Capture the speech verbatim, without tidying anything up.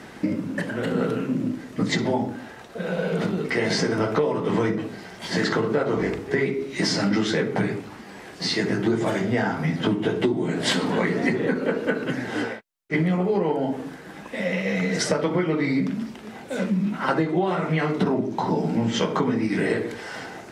non si può eh, che essere d'accordo. Poi sei scordato che te e San Giuseppe siete due falegnami, tutte e due, insomma. Il mio lavoro è stato quello di ehm, adeguarmi al trucco, non so come dire.